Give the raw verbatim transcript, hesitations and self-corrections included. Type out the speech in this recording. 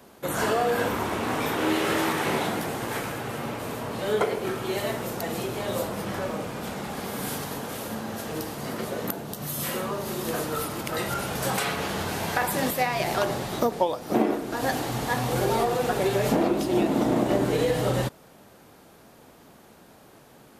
Paksin saya ya, oh pola. Pakai pakai